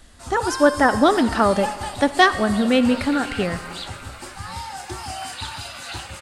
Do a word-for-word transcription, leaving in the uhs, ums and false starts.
That was what that woman called it, the fat one who made me come up here.